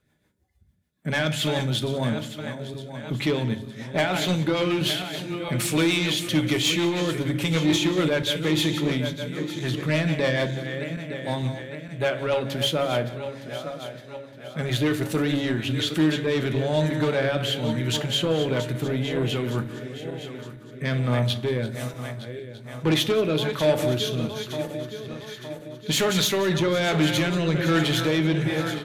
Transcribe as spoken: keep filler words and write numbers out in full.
And Absalom is the one who killed him. Absalom goes and flees to Geshur, to the king of Geshur. That's basically his granddad on that relative side. And he's there for three years. And the spirit of David longed to go to Absalom. He was consoled after three years over Amnon's death. But he still doesn't call for his son. To shorten the story, Joab, as general, encourages David